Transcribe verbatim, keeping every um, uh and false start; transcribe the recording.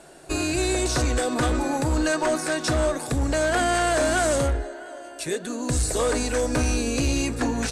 شینم همون لباس چارخونه که دوست داری رو میپوشی.